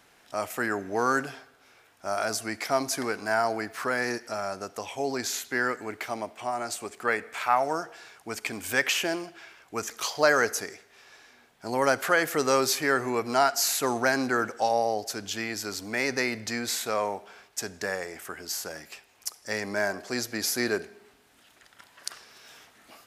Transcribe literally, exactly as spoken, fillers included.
uh, for your word. Uh, as we come to it now, we pray uh, that the Holy Spirit would come upon us with great power, with conviction, with clarity. And Lord, I pray for those here who have not surrendered all to Jesus. May they do so today for his sake. Amen. Please be seated.